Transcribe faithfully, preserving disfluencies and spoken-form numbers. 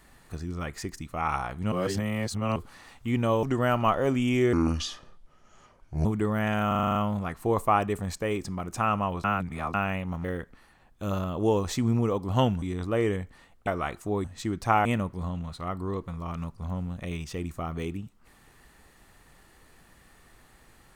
because he was like sixty-five. You know what I'm saying? So, you know, around my early years, moved around like four or five different states, and by the time I was nine, I was married. Uh, well, she we moved to Oklahoma years later. At like four, she retired in Oklahoma, so I grew up in Lawton, Oklahoma, age eighty-five, eighty.